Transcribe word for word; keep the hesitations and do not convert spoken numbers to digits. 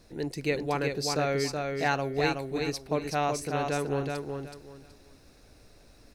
and to get, and one, to get episode one episode out a week, out a week with this podcast, and I don't want. Don't want